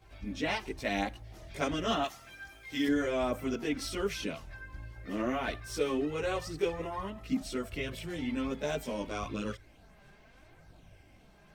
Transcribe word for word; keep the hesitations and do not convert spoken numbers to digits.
Jack Attack coming up here uh, for the big surf show. All right, so what else is going on? Keep surf camps free. You know what that's all about. Let her